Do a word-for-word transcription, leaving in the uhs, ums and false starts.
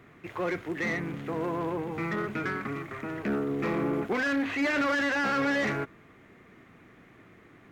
y corpulento, un anciano venerable